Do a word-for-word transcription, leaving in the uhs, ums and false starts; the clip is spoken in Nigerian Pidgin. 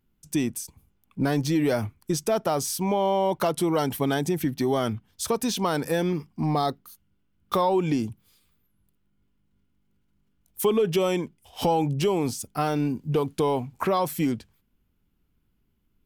State, Nigeria. E start as small cattle ranch for nineteen fifty-one. Scottishman M. Macaulay follow join Hugh Jones and Doctor Crowfield